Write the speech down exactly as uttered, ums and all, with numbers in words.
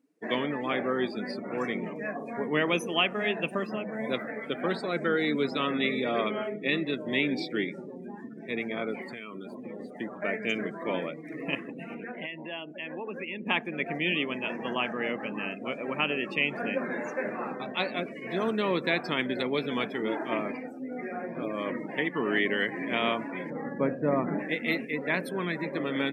going to libraries and supporting them. Where was the library, the first library? The, the first library was on the uh, end of Main Street, heading out of town, as people back then would call it. and um, and what was the impact in the community when the, the library opened then? How did it change things? I, I don't know at that time because I wasn't much of a uh, uh, paper reader. Um, but uh, it, it, it, that's when I think the momentum